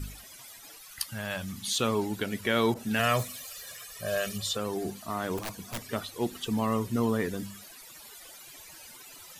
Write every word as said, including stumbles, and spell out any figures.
Um, so we're going to go now. Um, so I will have the podcast up tomorrow, no later than